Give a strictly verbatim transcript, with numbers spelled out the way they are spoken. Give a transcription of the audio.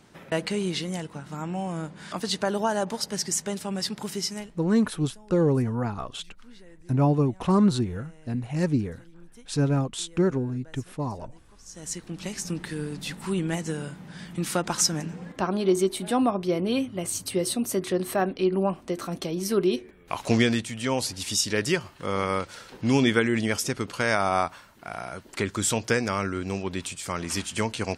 L'accueil est génial, quoi. Vraiment. Euh... En fait, j'ai pas le droit à la bourse parce que c'est pas une formation professionnelle. The Lynx was thoroughly aroused, and although clumsier and heavier, set out sturdily to follow. C'est assez complexe, donc euh, du coup, il m'aide euh, une fois par semaine. Parmi les étudiants morbihanais, la situation de cette jeune femme est loin d'être un cas isolé. Alors combien d'étudiants, c'est difficile à dire. Euh, nous, on évalue l'université à peu près à, à quelques centaines, hein, le nombre d'étudiants, enfin les étudiants qui rencontrent.